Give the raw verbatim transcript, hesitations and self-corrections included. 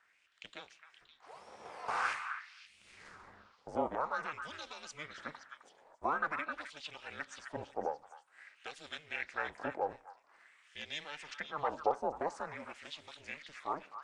So, wir haben also ein wunderbares Möbelstück, wollen aber der Oberfläche noch ein letztes Finish verleihen. Dafür wenden wir einen kleinen Trick an. Wir nehmen einfach stinknormales Wasser, wässern die Oberfläche, machen sie richtig feucht